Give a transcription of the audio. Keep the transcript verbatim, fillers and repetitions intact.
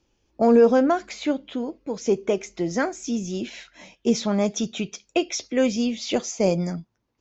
On le remarque surtout pour ses textes incisifs et son attitude explosive sur scène.